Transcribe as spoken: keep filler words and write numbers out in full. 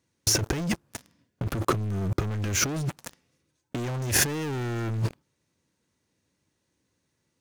ça paye, un peu comme euh, pas mal de choses. Et en effet, euh,